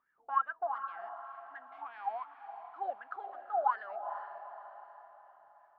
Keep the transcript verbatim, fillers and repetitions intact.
ว่าก็ตอนเนี้ยมันแพ้ถูกมันขึ้นทั้งตัวเลย